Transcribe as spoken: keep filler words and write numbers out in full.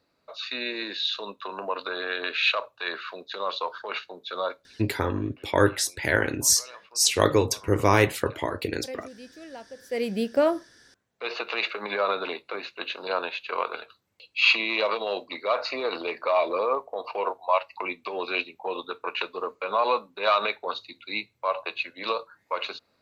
Sunt un număr de șapte funcționari sau foști funcționari. Income Park's parents struggle to provide for Park and his brother. Prejudiciul la cât se ridică? Peste treisprezece milioane de lei, treisprezece milioane și ceva de lei. Și avem o obligație legală, conform articolului douăzeci din Codul de Procedură Penală, de a ne constitui parte civilă cu acest